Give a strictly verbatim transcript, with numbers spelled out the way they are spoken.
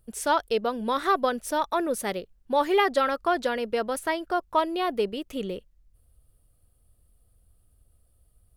ଶ ଏବଂ ମହାବଂଶ ଅନୁସାରେ ମହିଳା ଜଣକ ଜଣେ ବ୍ୟବସାୟୀଙ୍କ କନ୍ୟା ଦେବୀ ଥିଲେ ।